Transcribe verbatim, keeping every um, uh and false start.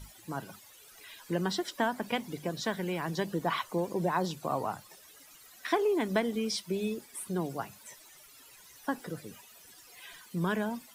مرة، ولما شفتها فكرت بكم شغلة عن جد بضحكوا وبعجبوا أوقات. خلينا نبلش بسنو وايت. فكروا فيها. مرة